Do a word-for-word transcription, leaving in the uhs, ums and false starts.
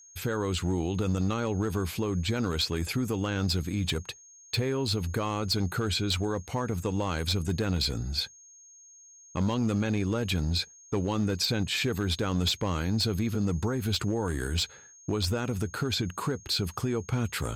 Pharaohs ruled, and the Nile River flowed generously through the lands of Egypt. Tales of gods and curses were a part of the lives of the denizens. Among the many legends, the one that sent shivers down the spines of even the bravest warriors was that of the cursed crypts of Cleopatra,